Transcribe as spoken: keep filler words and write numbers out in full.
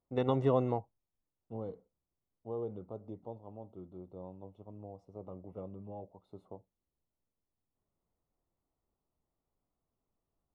d'un environnement. Ouais, ouais, ouais, ne pas dépendre vraiment de, de- d'un environnement, c'est ça, d'un gouvernement ou quoi que ce soit.